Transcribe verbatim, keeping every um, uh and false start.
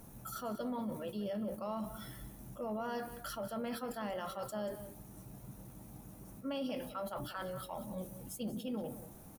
เขาจะมองหนูไม่ดีแล้วหนูก็กลัวว่าเขาจะไม่เข้าใจแล้วเขาจะไม่เห็นความสำคัญของสิ่งที่หนู